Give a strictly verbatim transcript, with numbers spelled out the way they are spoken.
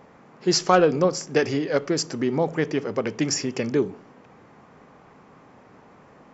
His father notes that he appears to be more creative about the things he can do.